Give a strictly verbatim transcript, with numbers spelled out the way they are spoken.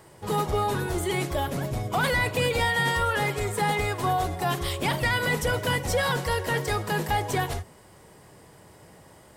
kupumzika. Ona kijana yule jinsi alivyoka, yana amechoka choka kachoka kacha.